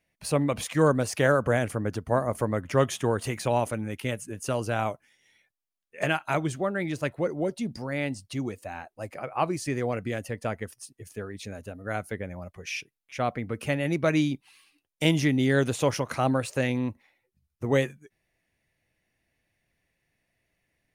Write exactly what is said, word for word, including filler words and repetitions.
some obscure mascara brand from a depart from a drugstore takes off and they can't, it sells out. And I, I was wondering just like, what, what do brands do with that? Like, obviously they want to be on TikTok if, if they're reaching that demographic and they want to push shopping, but can anybody engineer the social commerce thing the way